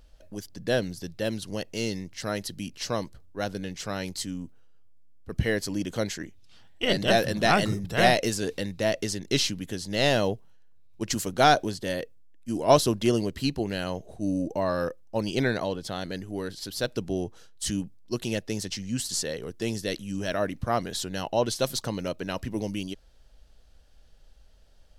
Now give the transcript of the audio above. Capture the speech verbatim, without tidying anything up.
with the Dems. The Dems went in trying to beat Trump rather than trying to prepare to lead a country. Yeah, and that and that and that. that is a and that is an issue, because now what you forgot was that you're also dealing with people now who are on the internet all the time and who are susceptible to looking at things that you used to say or things that you had already promised. So now all this stuff is coming up, and now people are going to be in your